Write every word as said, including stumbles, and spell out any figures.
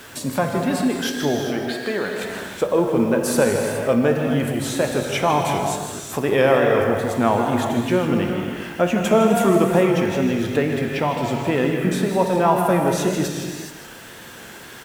In fact, it is an extraordinary experience to open, let's say, a medieval set of charters for the area of what is now Eastern Germany. As you turn through the pages and these dated charters appear, you can see what are now famous cities.